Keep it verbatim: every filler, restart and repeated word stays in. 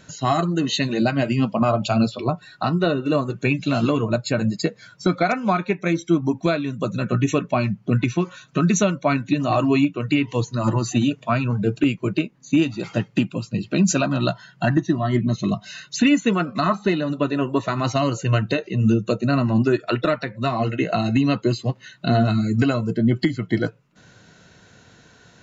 சார்ந்த விஷயங்கள் எல்லாமே அதிகமா பண்ண ஆரம்பிச்சாங்கன்னு சொல்லலாம். அந்த இதுல வந்து பெயிண்ட்ல நல்ல ஒரு வளர்ச்சி அடைஞ்சிச்சு. So current market price to book value பார்த்தீங்கன்னா twenty four point twenty four twenty seven point three இந்த ROE twenty eight percent ROCE point one டெப்ட் equity CAGR thirty percentage paints எல்லாமே நல்லா அடிச்சு வாங்கிருக்குன்னு சொல்லலாம். ஸ்ரீ சிமெண்ட் நார்த் சைட்ல வந்து பாத்தீங்கன்னா ரொம்ப ஃபேமஸான ஒரு சிமெண்ட். இந்த பாத்தீங்கன்னா நம்ம வந்து அல்ட்ராடெக் தான் ஆல்ரெடி அதிகமா பேசுவோம் இதுல வந்துட்டு நிப்டி பிப்டில.